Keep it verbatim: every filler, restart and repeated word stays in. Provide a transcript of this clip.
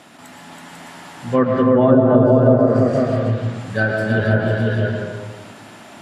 But the ball was that he had